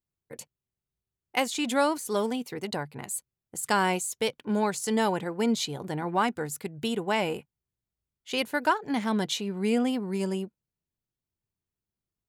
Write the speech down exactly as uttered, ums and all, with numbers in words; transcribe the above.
As she drove slowly through the darkness, the sky spit more snow at her windshield than her wipers could beat away. She had forgotten how much she really, really